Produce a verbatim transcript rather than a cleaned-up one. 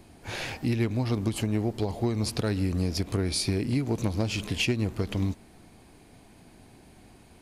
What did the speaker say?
Или, может быть, у него плохое настроение, депрессия, и вот назначить лечение по этому